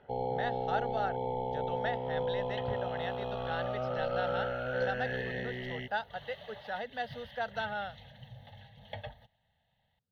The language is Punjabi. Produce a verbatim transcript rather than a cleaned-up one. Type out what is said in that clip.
ਮੈਂ ਹਰ ਵਾਰ ਜਦੋਂ ਮੈਂ ਹੈਮਲੇ ਦੇ ਖਿਡੌਣਿਆਂ ਦੀ ਦੁਕਾਨ ਵਿੱਚ ਜਾਂਦਾ ਹਾਂ ਤਾਂ ਮੈਂ ਖੁਦ ਨੂੰ ਛੋਟਾ ਅਤੇ ਉਤਸ਼ਾਹਿਤ ਮਹਿਸੂਸ ਕਰਦਾ ਹਾਂ।